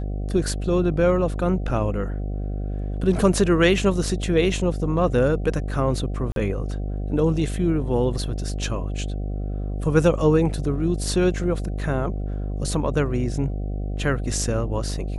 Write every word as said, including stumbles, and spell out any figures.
to explode a barrel of gunpowder. But in consideration of the situation of the mother, better counsel prevailed, and only a few revolvers were discharged. For whether owing to the rude surgery of the camp or some other reason, Cherokee's cell was sinking